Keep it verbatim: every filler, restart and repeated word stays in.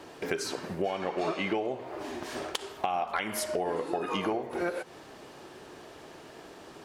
If it's one or eagle, uh, eins or, or eagle.